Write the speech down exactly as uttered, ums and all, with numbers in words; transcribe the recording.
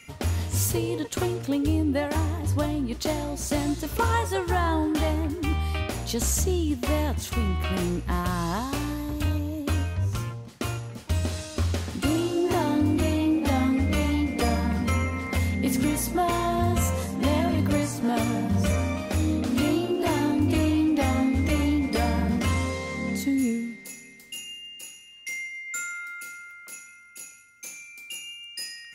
See the twinkling in their eyes when you tell Santa flies around them. Just see their twinkling eyes. Ding dong, ding dong, ding dong, it's Christmas, Merry Christmas. Ding dong, ding dong, ding dong to you.